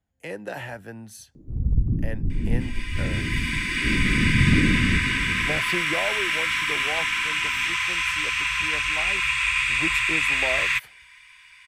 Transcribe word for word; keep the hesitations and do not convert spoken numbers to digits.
in the heavens and in the earth. Now see, Yahweh wants you to walk in the frequency of the tree of life, which is love,